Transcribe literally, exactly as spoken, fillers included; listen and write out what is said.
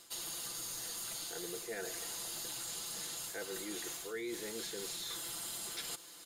I'm a mechanic. Haven't used a brazing since